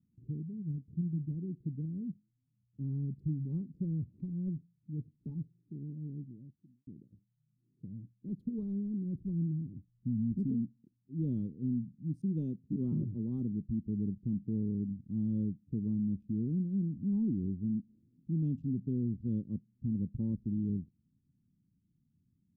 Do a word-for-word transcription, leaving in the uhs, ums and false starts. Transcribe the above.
table that come together today uh, to want to have what's best for our overall community. So that's who I am. That's what I'm not. You okay. see, yeah, and you see that throughout a lot of the people that have come forward uh, to run this year and, and, and all years. And you mentioned that there's a, a kind of a paucity of